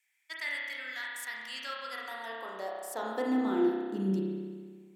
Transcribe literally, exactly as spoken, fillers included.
തരത്തിലുള്ള സംഗീതോപകരണങ്ങൾ കൊണ്ട് സമ്പന്നമാണ് ഇന്ത്യ.